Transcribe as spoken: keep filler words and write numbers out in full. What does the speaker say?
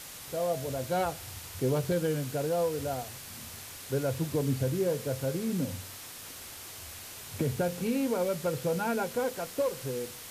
Estaba por acá, que va a ser el encargado de la, de la subcomisaría de Casarino, que está aquí, va a haber personal acá, catorce